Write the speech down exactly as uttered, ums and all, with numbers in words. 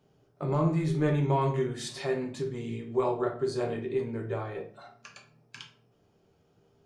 Among these, many mongoose tend to be well represented in their diet.